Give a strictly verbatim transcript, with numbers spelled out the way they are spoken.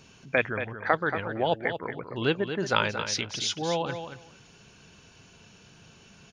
bedroom were covered in wallpaper with livid designs that seemed to swirl and